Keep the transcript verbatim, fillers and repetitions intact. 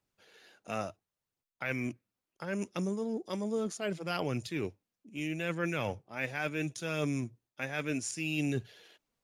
Uh, I'm I'm I'm a little I'm a little excited for that one too. You never know. I haven't um I haven't seen